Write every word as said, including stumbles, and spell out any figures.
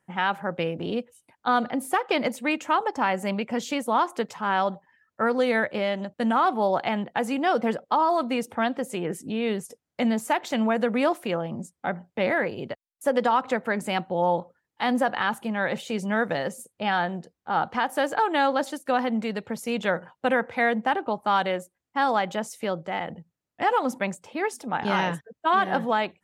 have her baby. Um, and second, it's re-traumatizing because she's lost a child earlier in the novel. And as you know, there's all of these parentheses used in this section where the real feelings are buried. So the doctor, for example, ends up asking her if she's nervous. And uh, Pat says, oh, no, let's just go ahead and do the procedure. But her parenthetical thought is, hell, I just feel dead. That almost brings tears to my yeah. eyes. The thought yeah. of like